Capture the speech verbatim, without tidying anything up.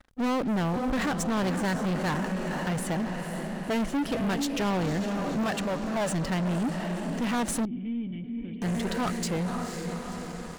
Well, no, perhaps not exactly that, I said, but I think it much jollier, much more pleasant, I mean, to have some to talk to.